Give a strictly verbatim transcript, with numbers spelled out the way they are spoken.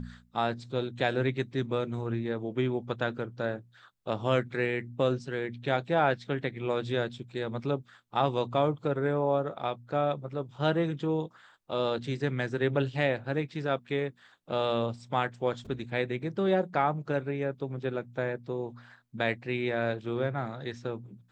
आजकल कैलोरी कितनी बर्न हो रही है वो भी वो पता करता है। हार्ट रेट, पल्स रेट, क्या क्या आजकल टेक्नोलॉजी आ चुकी है। मतलब आप वर्कआउट कर रहे हो और आपका मतलब हर एक जो अ, चीजें मेजरेबल है, हर एक चीज आपके स्मार्ट वॉच पे दिखाई देगी। तो यार काम कर रही है तो मुझे लगता है तो बैटरी या जो है ना ये सब